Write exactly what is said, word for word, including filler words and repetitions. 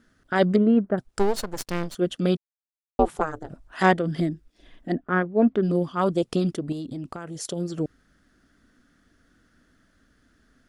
I believe that those are the stamps which my father had on him, and I want to know how they came to be in Carrie Stone's room.